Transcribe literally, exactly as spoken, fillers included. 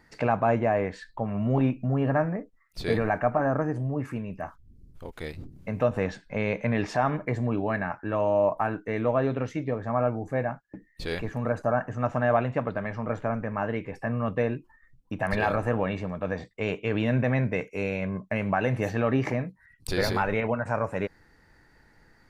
es que la paella es como muy, muy grande, sí. pero la capa de arroz es muy finita. Ok. Entonces, eh, en el Sam es muy buena. Lo, al, eh, luego hay otro sitio que se llama La Albufera, sí. que es un restaurante, es una zona de Valencia, pero también es un restaurante en Madrid que está en un hotel y también sí. el arroz es buenísimo. Entonces, eh, evidentemente, eh, en Valencia es el origen, sí, pero sí. en Madrid hay buenas arrocerías.